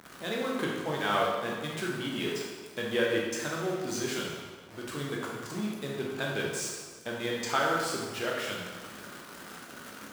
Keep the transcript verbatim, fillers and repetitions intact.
Anyone could point out an intermediate and yet a tenable position between the complete independence and the entire subjection